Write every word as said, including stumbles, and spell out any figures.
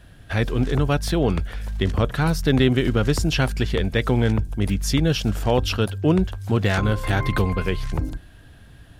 und Innovation, dem Podcast, in dem wir über wissenschaftliche Entdeckungen, medizinischen Fortschritt und moderne Fertigung berichten.